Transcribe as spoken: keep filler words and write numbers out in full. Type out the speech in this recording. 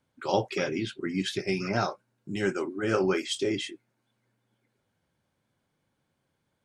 golf caddies were used to hanging out near the railway station.